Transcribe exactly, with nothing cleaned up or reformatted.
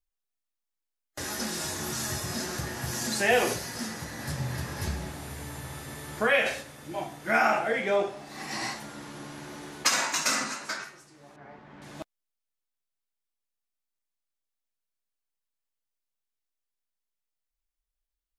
Settle. Press. Come on. Drive. There you go.